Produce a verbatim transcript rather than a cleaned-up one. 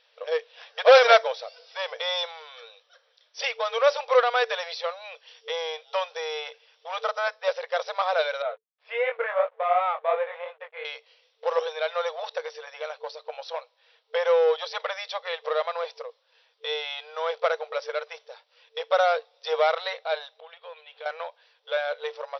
Eh, yo te digo una cosa. Eh, sí, cuando uno hace un programa de televisión eh, donde uno trata de acercarse más a la verdad, siempre va, va, va a haber gente que por lo general no le gusta que se les digan las cosas como son. Pero yo siempre he dicho que el programa nuestro eh, no es para complacer artistas, es para llevarle al público dominicano la, la información